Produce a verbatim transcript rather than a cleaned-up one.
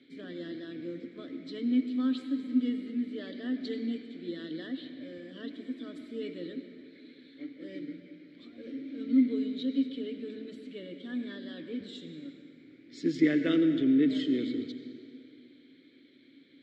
Güzel yerler gördük. Cennet varsa bizim gezdiğimiz yerler cennet gibi yerler. Herkese tavsiye ederim. Ömrüm boyunca bir kere görülmesi gereken yerler diye düşünüyorum. Siz Yelda Hanımcığım ne düşünüyorsunuz?